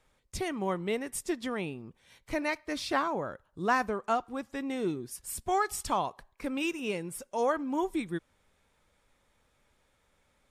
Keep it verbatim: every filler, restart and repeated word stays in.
ten more minutes to dream. Connect the shower, lather up with the news, sports talk, comedians, or movie reviews.